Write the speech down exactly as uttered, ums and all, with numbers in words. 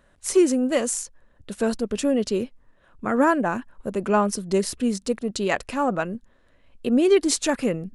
Seizing this, the first opportunity, Miranda, with a glance of displeased dignity at Caliban, immediately struck in,